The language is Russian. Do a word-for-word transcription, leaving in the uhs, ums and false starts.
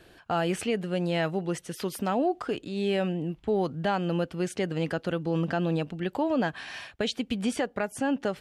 исследование в области соцнаук, и по данным этого исследования, которое было накануне опубликовано, почти пятьдесят процентов